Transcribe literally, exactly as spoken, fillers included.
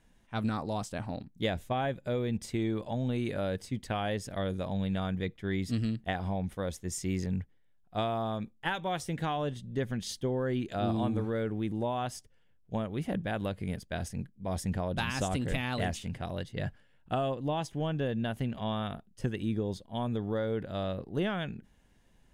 have not lost at home. Yeah, five oh and two. Only uh, two ties are the only non-victories mm-hmm. at home for us this season. Um, at Boston College, different story. Uh, on the road, we lost. One, we've had bad luck against Boston, Boston College Boston in soccer. College. Boston College, yeah. Uh, lost one to nothing on to the Eagles on the road. Uh, Leon